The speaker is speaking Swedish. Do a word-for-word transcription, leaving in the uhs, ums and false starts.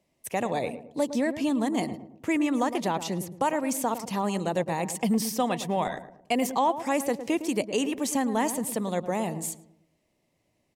Getaway, like European linen, premium luggage options, buttery soft Italian leather bags, and so much more. And is all priced at fifty to eighty percent less than similar brands.